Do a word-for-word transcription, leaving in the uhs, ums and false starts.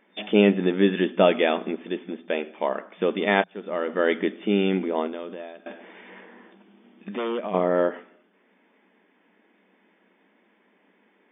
cans in the visitors' dugout in Citizens Bank Park. So the Astros are a very good team. We all know that. They are